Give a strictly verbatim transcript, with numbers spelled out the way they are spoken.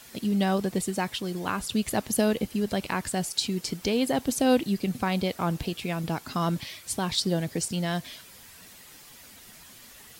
let you know that this is actually last week's episode. If you would like access to today's episode, you can find it on patreon.com slash Sedona Christina.